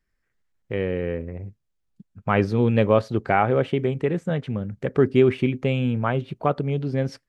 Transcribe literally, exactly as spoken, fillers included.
É, mas o negócio do carro eu achei bem interessante, mano. Até porque o Chile tem mais de quatro mil e duzentos